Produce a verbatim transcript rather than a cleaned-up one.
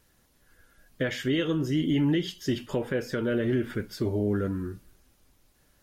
Erschweren Sie ihm nicht, sich professionelle Hilfe zu holen.